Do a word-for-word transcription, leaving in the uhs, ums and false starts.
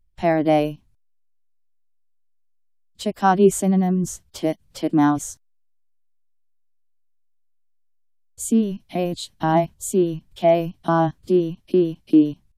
Paraday. Chakotay synonyms: tit, titmouse. C H I C K A D E E